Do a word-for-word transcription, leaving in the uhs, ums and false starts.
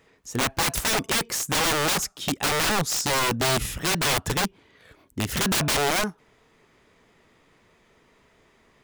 C'est la plateforme X d'Elon Musk qui annonce euh, des frais d'entrée, des frais d'abonnement